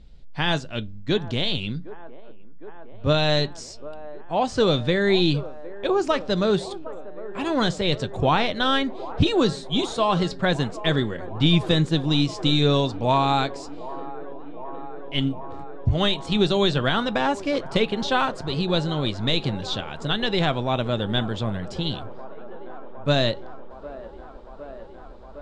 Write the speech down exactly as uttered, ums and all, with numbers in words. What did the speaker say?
has a good game, but also a very, it was like the most, I don't want to say it's a quiet nine. He was, you saw his presence everywhere. Defensively, steals, blocks, and points. He was always around the basket, taking shots, but he wasn't always making the shots. And I know they have a lot of other members on their team, but